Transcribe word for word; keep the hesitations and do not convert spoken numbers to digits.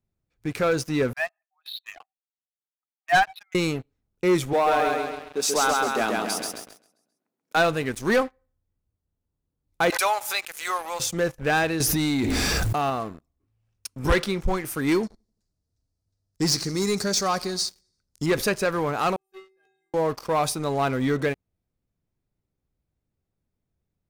because the event was stale. That to me is why the slap went down last night. I don't think it's real. I don't think if you were Will Smith, that is the um, breaking point for you. He's a comedian, Chris Rock is. He upsets everyone. I don't think you are crossing the line or you're going